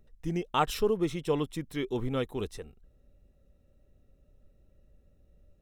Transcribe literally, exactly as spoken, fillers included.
তিনি আটশোরও বেশি চলচ্চিত্রে অভিনয় করেছেন।